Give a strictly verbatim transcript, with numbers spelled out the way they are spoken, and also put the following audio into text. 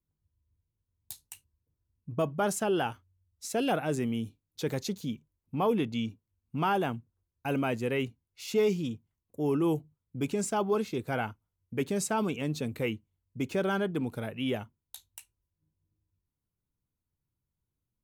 Babbar Sallah, Sallar Azumi, Cika Ciki, Maulidi, Malam, Almajirai, Shehi, Ƙolo, Bikin Sabuwar Shekara, Bikin Samun 'Yancin Kai, Bikin Ranar Dimokuraɗiyya.